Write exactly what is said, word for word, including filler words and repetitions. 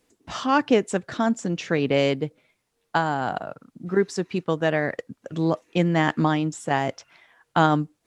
pockets of concentrated uh, groups of people that are in that mindset. Um,